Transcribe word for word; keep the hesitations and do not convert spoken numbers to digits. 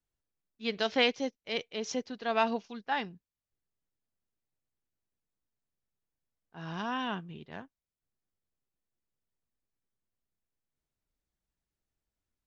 Y entonces este, e- ese es tu trabajo full time. Ah, mira.